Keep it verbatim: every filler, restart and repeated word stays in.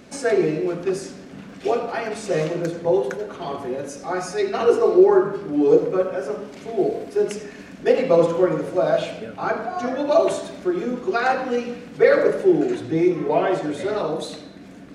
Saying with this, what I am saying with this boastful confidence, I say not as the Lord would, but as a fool. Since many boast according to the flesh, I too will boast. For you gladly bear with fools, being wise yourselves.